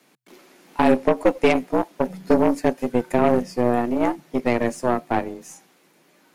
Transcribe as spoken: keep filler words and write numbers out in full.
Al poco tiempo obtuvo un certificado de ciudadanía y regresó a París.